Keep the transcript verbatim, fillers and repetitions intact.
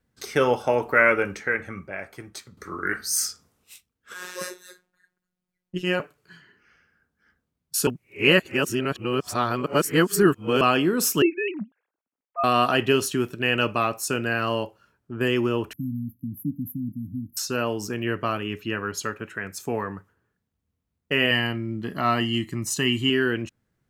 kill Hulk rather than turn him back into Bruce. Yep. So, yeah, yes, you know, while you're sleeping, uh, I dosed you with the nanobots, so now they will cells in your body if you ever start to transform. And uh, you can stay here and